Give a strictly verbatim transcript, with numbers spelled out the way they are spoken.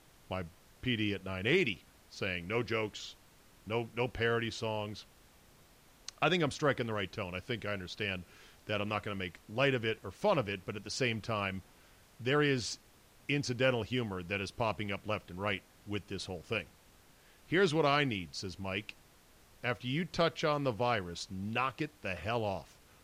my P D at nine eighty saying no jokes, no no parody songs. I think I'm striking the right tone. I think I understand that I'm not going to make light of it or fun of it, but at the same time, there is incidental humor that is popping up left and right with this whole thing. Here's what I need, says Mike. After you touch on the virus, knock it the hell off.